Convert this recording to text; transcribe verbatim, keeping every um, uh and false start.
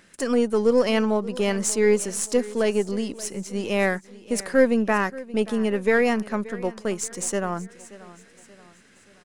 Instantly, the little animal began a series of stiff-legged leaps into the air, his curving back making it a very uncomfortable place to sit on.